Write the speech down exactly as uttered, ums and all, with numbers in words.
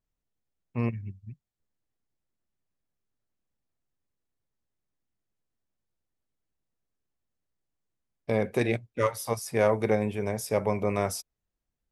Uhum. É, teria um caos social grande, né? Se abandonasse.